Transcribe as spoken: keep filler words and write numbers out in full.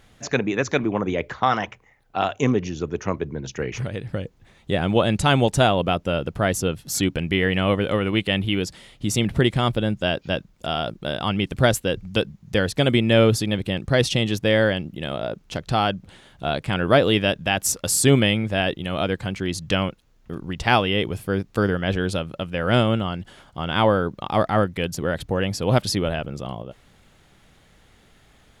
That's going to be that's going to be one of the iconic uh, images of the Trump administration. Right, right. Yeah, and, and time will tell about the, the price of soup and beer. You know, over over the weekend, he was he seemed pretty confident that that uh, on Meet the Press that, that there's going to be no significant price changes there. And you know, uh, Chuck Todd uh, countered rightly that that's assuming that you know other countries don't retaliate with fur- further measures of, of their own on on our, our our goods that we're exporting. So we'll have to see what happens on all of that.